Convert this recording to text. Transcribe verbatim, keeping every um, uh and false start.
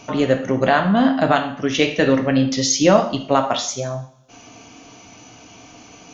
de programa avant un projecte d'urbanització i pla parcial.